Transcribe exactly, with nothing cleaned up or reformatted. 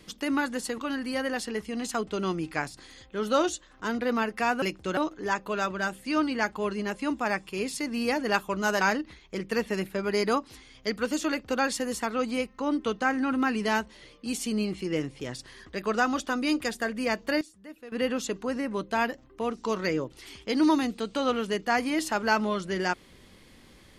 Temas de según con el día de las elecciones autonómicas. Los dos han remarcado el electorado, la colaboración y la coordinación para que ese día de la jornada electoral, el trece de febrero, el proceso electoral se desarrolle con total normalidad y sin incidencias. Recordamos también que hasta el día tres de febrero se puede votar por correo. En un momento todos los detalles, hablamos de la